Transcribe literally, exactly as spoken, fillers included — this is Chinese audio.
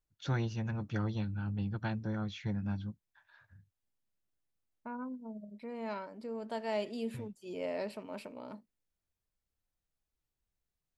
做一些那个表演啊，每个班都要去的那种。啊，这样就大概艺术对节什么什么。